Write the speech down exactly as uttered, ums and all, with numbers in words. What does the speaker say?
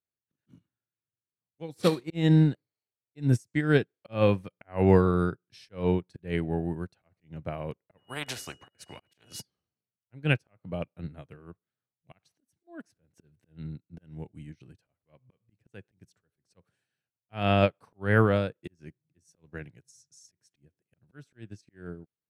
Well, so in in the spirit of our show today, where we were talking about outrageously priced watches, I'm going to talk about another watch that's more expensive than than what we usually talk about, but because I think it's terrific. So, uh, Carrera is a, is celebrating its sixtieth anniversary this year.